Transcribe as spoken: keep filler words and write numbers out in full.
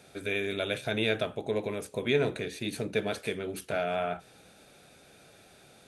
desde la lejanía tampoco lo conozco bien, aunque sí son temas que me gusta